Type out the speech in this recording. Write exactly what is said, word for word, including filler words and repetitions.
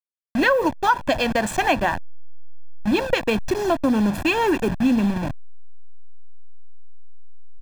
lewru korka e nder Sénégal yimɓe ɓe tinnotono no feewi e diine mum